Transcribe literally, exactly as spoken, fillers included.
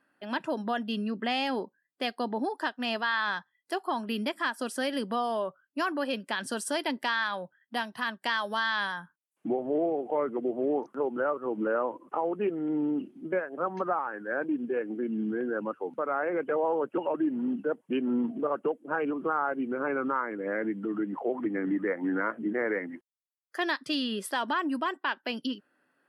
ยังมาถมบอนดินยุบแล้วแต่ก็บ่ฮู้คักแน่ว่าเจ้าของดินได้ค่าสดเสยหรือบ่ย้อนบ่เห็นการสดเสยดังกล่าวดังท่านกล่าวว่าบ่ฮู้ค่อยก็บ่ฮู้ถมแล้วถมแล้วเอาดินแดงธรรมดาแหละดินแดงดินนี่แหละมาถมปานใดก็จะว่าจกเอาดินแบบดินแล้วก็จกให้ลูกลาดินให้น้านายแหละดินดินโคกดินอย่างดินแดงนี่นะดินแน่แดงนี่ขณะที่ชาวบ้านอยู่บ้านปากเป่งอีก